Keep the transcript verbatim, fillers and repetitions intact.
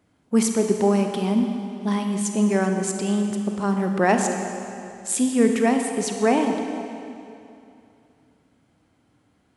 whispered the boy again, laying his finger on the stains upon her breast. "See, your dress is red."